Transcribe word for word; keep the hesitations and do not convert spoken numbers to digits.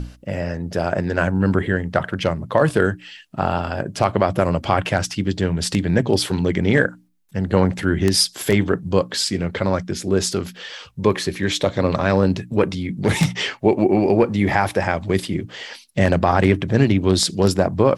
And uh, and then I remember hearing Doctor John MacArthur uh, talk about that on a podcast he was doing with Stephen Nichols from Ligonier, and going through his favorite books, you know, kind of like this list of books. If you're stuck on an island, what do you what, what what do you have to have with you? And A Body of Divinity was was that book.